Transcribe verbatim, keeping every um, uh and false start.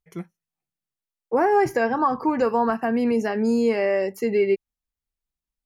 Là. Ouais, ouais, c'était vraiment cool de voir ma famille, mes amis, euh, tu sais, des, des